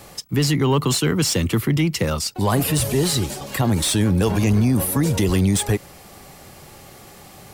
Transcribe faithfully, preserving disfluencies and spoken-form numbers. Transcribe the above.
Visit your local service center for details. Life is busy. Coming soon, there'll be a new free daily newspaper.